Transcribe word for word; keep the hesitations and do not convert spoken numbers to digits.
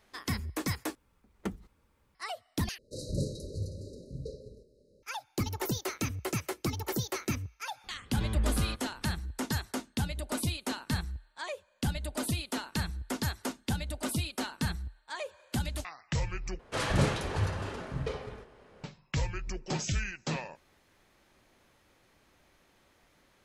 Dame tu cosita.